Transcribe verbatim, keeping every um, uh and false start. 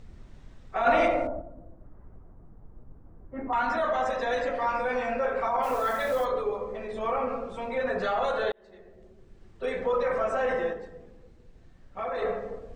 અને એ પાંજરા પાસે જાય છે, પાંજરાની અંદર ખાવાનું રાખેલું હતું, એની સોરમ સૂંઘીને જવા જાય છે તો એ પોતે ફસાઈ જાય છે. હવે